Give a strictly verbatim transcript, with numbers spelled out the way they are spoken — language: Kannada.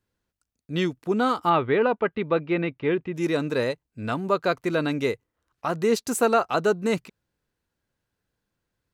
ನೀವ್ ಪುನಾ ಆ ವೇಳಾಪಟ್ಟಿ ಬಗ್ಗೆನೇ ಕೇಳ್ತಿದೀರಿ ಅಂದ್ರೆ ನಂಬಕ್ಕಾಗ್ತಿಲ್ಲ ನಂಗೆ! ಅದೆಷ್ಟ್ ಸಲ ಅದದ್ನೇ